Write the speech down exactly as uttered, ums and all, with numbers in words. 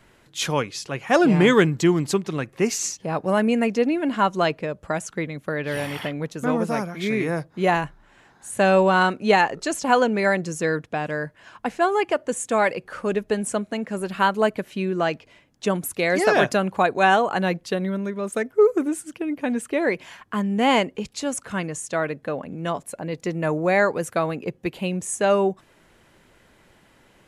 choice. Like Helen yeah. Mirren doing something like this. Yeah, well, I mean, they didn't even have like a press screening for it or anything, which is Remember always that, like, actually, yeah. Yeah. So, um, yeah, just Helen Mirren deserved better. I felt like at the start it could have been something because it had like a few like jump scares yeah. that were done quite well. And I genuinely was like, ooh, this is getting kind of scary. And then it just kind of started going nuts and it didn't know where it was going. It became so